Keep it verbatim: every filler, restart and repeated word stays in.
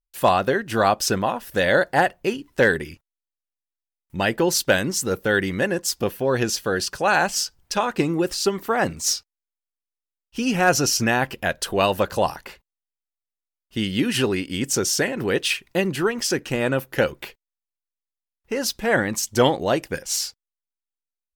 Father drops him off there at eight thirty. Michael spends the thirty minutes before his first class talking with some friends. He has a snack at twelve o'clock. He usually eats a sandwich and drinks a can of Coke. His parents don't like this.